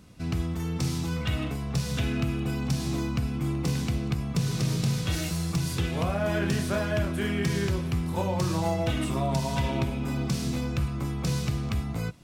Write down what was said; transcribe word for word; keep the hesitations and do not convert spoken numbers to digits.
Ouais, l'hiver dure trop longtemps.